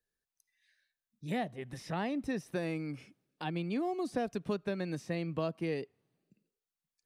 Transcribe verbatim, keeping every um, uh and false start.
Yeah, dude, the scientist thing, I mean, you almost have to put them in the same bucket